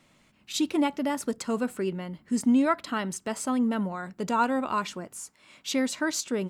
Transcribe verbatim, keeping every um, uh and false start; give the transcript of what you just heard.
She connected us with Tova Friedman, whose New York Times bestselling memoir, The Daughter of Auschwitz, shares her string